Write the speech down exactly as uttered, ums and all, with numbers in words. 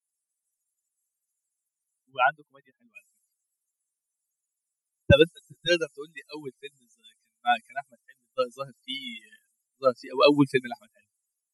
وعنده كوميديا حلوه على فكره. طب انت تقدر تقول لي اول فيلم كان كان احمد حلمي ظاهر فيه ظاهر فيه او اول فيلم لاحمد حلمي؟